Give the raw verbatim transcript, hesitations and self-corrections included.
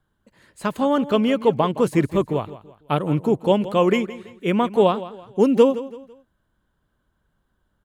ᱥᱟᱯᱷᱟᱣᱟᱱ ᱠᱟᱹᱢᱤᱭᱟᱹ ᱠᱚ ᱵᱟᱝᱠᱚ ᱥᱤᱨᱯᱷᱟᱹ ᱠᱚᱣᱟ ᱟᱨ ᱩᱱᱠᱩ ᱠᱚᱢ ᱠᱟᱹᱣᱰᱤ ᱮᱢᱟ ᱠᱚᱣᱟ ᱩᱱᱫᱚ